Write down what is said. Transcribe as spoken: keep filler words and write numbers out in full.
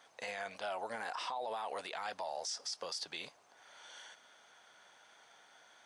And uh, we're going to hollow out where the eyeball's supposed to be.